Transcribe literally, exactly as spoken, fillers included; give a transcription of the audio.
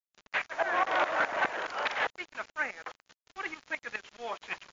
Speaking of France, what do you think of this war situation?